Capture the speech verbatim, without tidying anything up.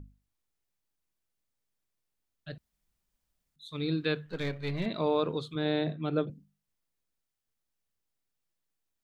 सुनील दत्त रहते हैं और उसमें मतलब